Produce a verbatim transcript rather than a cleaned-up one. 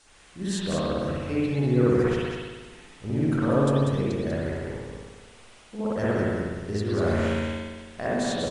You start by hating the original, and you contemplate everything. Whatever is right, and so